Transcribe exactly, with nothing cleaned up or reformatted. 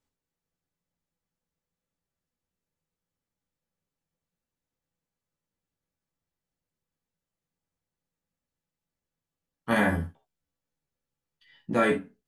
Eh, dai.